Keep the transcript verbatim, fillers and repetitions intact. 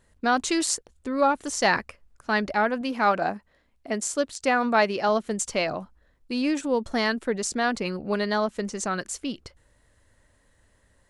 Malchus threw off the sack, climbed out of the howdah, and slipped down by the elephant's tail, the usual plan for dismounting when an elephant is on its feet.